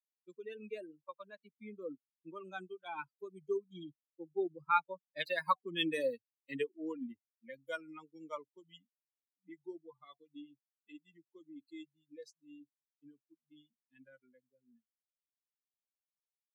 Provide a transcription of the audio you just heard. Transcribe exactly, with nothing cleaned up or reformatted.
cukalel ngel koko nati piindol ngol ngannduɗaa foɓi dow ɗi ko goobu haako ete hakkunde nde e nde uulli leggal nangungal koɓi ɗi goobu haako ɗi e ɗiɗi koɓi keydi lesɗi ina fuɗɗi e nder leggal nde